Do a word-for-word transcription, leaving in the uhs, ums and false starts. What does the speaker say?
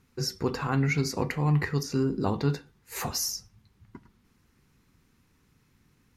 Das botanisches Autorenkürzel lautet Voss.